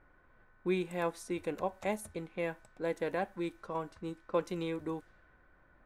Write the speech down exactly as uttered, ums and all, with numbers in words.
We have second of s in here. Later that we continue continue do